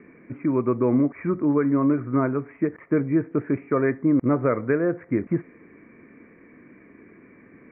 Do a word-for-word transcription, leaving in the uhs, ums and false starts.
Wróciło do domu. Wśród uwolnionych znalazł się czterdziestosześcioletni Nazar Delecki.